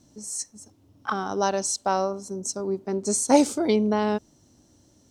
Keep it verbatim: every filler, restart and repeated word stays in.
Uh, a lot of spells, and so we've been deciphering them.